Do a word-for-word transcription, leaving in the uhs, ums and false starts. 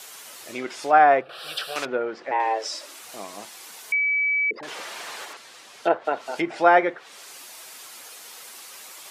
And he would flag each one of those as... Aw. He'd flag a...